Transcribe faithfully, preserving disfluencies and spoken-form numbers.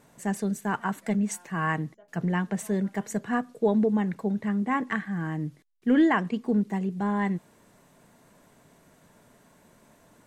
ประชาชนชาวอัฟกานิสถานกำลังประเสริญกับสภาพความบ่มั่นคงทางด้านอาหารลุ้นหลังที่กลุ่มตาลิบาน